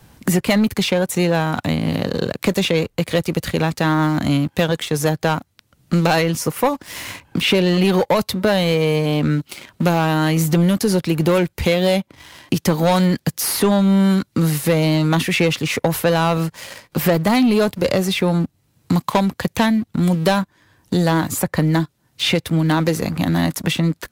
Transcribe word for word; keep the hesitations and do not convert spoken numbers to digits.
זה כן מתקשר אצלי לקטע שהקראתי בתחילת הפרק, שזה אתה בא אל סופו, של לראות ב, בהזדמנות הזאת לגדול פרא, יתרון עצום ומשהו שיש לשאוף אליו, ועדיין להיות באיזשהו מקום קטן, מודע לסכנה שתמונה בזה, כן? האצבע